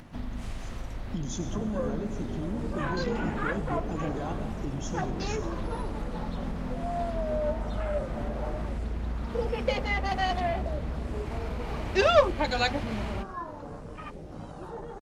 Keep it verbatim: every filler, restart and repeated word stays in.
Il se tourne vers l'écriture et devient un poète de avant-garde et du son de gauche. Uh,